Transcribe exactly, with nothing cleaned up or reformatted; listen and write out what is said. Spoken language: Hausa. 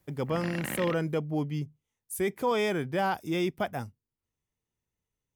a gaban sauran dabbobi, sai kawai ya yarda ya yi faɗan.